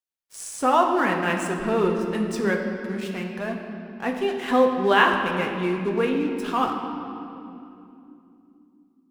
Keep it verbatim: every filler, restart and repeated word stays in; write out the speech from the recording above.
Sovereign, I suppose, interrupted Grushenka. I can't help laughing at you the way you talk.